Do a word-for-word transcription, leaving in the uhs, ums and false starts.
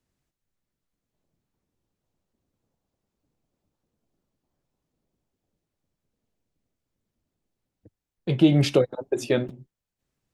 Gegensteuern ein bisschen.